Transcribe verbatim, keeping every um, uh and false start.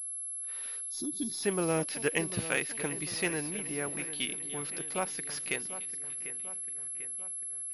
Similar to the interface can be seen in MediaWiki with the classic skin.